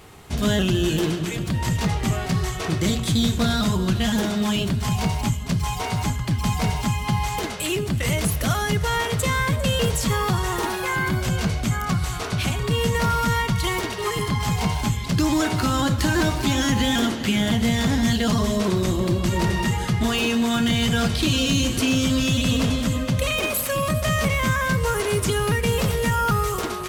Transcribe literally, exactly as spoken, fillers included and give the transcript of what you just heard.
देखिबा ओरा মই ইমপ্রেস করবার জানিছ হেনি নো আট্রাক্ট তোমার কথা প্যারা প্যারা লো মই মনে রাখিছি